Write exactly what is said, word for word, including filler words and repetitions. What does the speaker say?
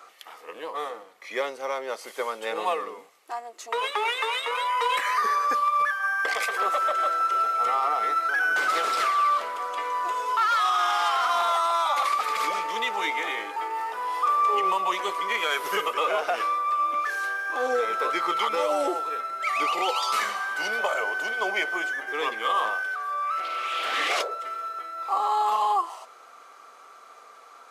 아, 그럼요. 응. 귀한 사람이 왔을 때만 내놓는. 정말로. 나는 중국. 편안하게 눈, 눈이 보이게. 입만 보이니까 굉장히 얇아요. 일단 넣고 눈 넣고 그래. 넣고 눈 봐요. 눈이 너무 예뻐요 지금. 그러니까.